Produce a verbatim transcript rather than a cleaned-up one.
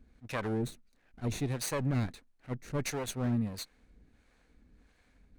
Caderousse, I should have said not. How treacherous wine is!